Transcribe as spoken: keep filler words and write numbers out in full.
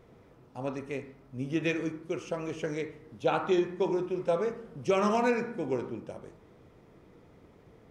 আমাদেরকে নিজেদের ঐক্যের সঙ্গে সঙ্গে জাতীয় ঐক্য গড়ে তুলতে হবে, জনগণের ঐক্য গড়ে তুলতে হবে।